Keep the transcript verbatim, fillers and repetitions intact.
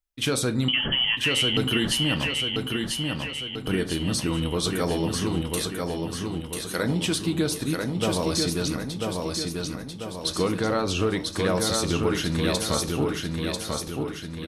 Сейчас одним... Сейчас закрыть смену. Закрыть смену. При этой мысли у него закололо в желудке. Хронический гастрит давал о себе знать. Давал о себе знать. Сколько раз Жорик клялся себе больше не есть фастфуд.